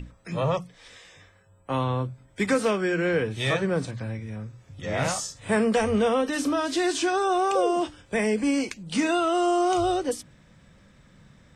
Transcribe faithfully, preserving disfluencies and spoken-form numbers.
Uh-huh. uh, because of you를 yeah. 사비면 잠깐 할게요. Yes. And I know this much is true, baby. You. That's...